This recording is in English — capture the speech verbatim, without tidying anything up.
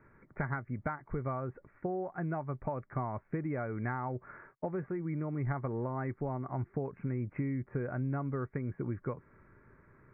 to have you back with us for another podcast video. Now, obviously we normally have a live one. Unfortunately, due to a number of things that we've got